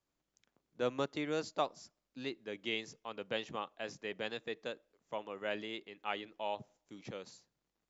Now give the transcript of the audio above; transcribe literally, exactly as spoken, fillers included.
the materials stocks led the gains on the benchmark as they benefited from a rally in iron ore futures